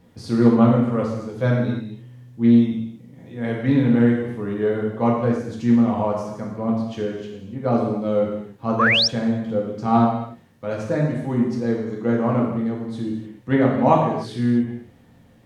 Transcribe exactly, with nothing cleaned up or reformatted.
a surreal moment for us as a family. We you know, have been in America for a year. God placed this dream on our hearts to come plant a church, and you guys will know how that's changed over time. But I stand before you today with the great honor of being able to bring up Marcus, who